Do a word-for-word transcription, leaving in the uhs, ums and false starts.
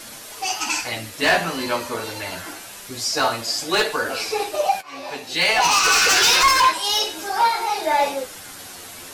And definitely don't go to the man who's selling slippers and pajamas.